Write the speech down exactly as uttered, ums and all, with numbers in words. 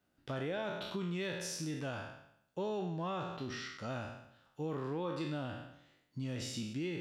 Порядку нет следа. О, матушка, о, родина, не о себе